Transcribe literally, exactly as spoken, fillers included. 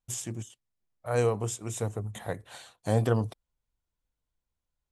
بص بص ايوه، بص بص هفهمك حاجه. يعني انت لما